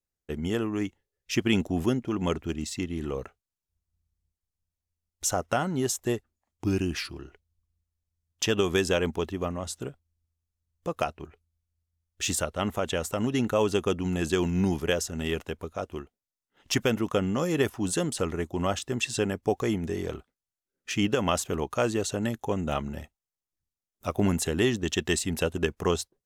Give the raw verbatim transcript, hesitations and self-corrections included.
mielului și prin cuvântul mărturisirii lor. Satan este pârâșul. Ce dovezi are împotriva noastră? Păcatul. Și Satan face asta nu din cauza că Dumnezeu nu vrea să ne ierte păcatul, ci pentru că noi refuzăm să-l recunoaștem și să ne pocăim de el. Și îi dăm astfel ocazia să ne condamne. Acum înțelegi de ce te simți atât de prost